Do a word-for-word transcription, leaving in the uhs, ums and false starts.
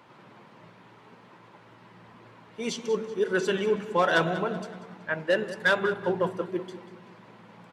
He stood irresolute for a moment, and then scrambled out of the pit.